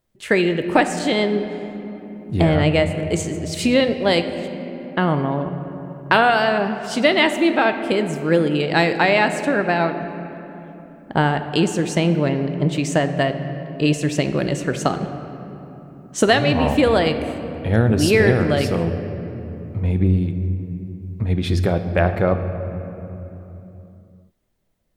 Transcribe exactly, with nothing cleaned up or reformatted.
traded a question, yeah. and I guess it's, she didn't like, I don't know, uh, she didn't ask me about kids really. I, I asked her about uh, Acer Sanguine, and she said that Acer Sanguine is her son. So that made oh. me feel like Aaron is weird, spare, like so maybe maybe she's got backup